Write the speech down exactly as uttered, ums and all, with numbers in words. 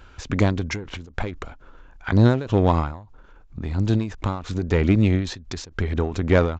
began to drip through the paper, and in a little while the underneath part of the Daily News had disappeared altogether.